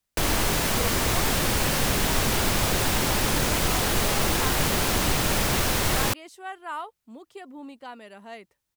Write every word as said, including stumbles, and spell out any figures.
नागेश्वर राव मुख्य भूमिका मे रहथि।